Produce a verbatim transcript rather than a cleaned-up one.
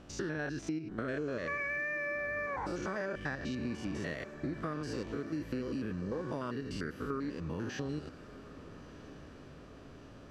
是啊，是没嘞。Society at E D C A becomes a really feel even more bonded to furry emotion.